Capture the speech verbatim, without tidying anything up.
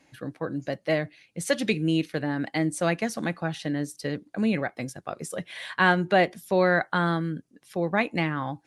were important, but there is such a big need for them. And so I guess what my question is to, and we need to wrap things up, obviously. Um, but for, um, for right now,